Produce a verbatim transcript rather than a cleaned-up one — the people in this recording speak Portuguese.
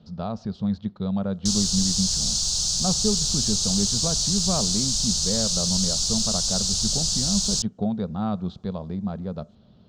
das sessões de Câmara de dois mil e vinte e um. Nasceu de sugestão legislativa a lei que veda a nomeação para cargos de confiança de condenados pela Lei Maria da